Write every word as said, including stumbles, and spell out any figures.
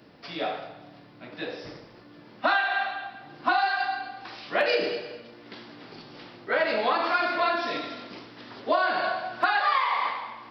Tee up. Like this. Hut! Hut! Ready? Ready. One time punching. One.